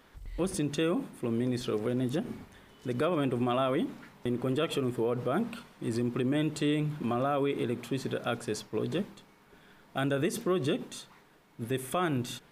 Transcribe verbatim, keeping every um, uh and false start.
Austin Teo from Ministry of Energy. The government of Malawi, in conjunction with the World Bank, is implementing Malawi Electricity Access Project. Under this project, the fund